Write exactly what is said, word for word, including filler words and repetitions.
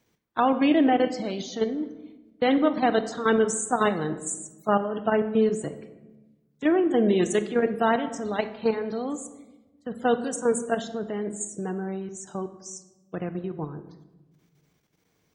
I'll read a meditation, then we'll have a time of silence, followed by music. During the music, you're invited to light candles, to focus on special events, memories, hopes, whatever you want.